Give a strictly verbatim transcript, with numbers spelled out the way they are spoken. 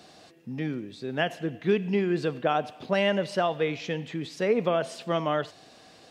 news. And that's the good news of God's plan of salvation to save us from our